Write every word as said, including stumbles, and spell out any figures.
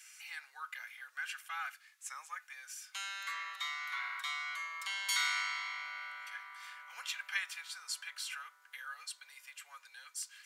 hand workout here. Measure five. Sounds like this. Okay. I want you to pay attention to those pick stroke arrows beneath each one of the notes.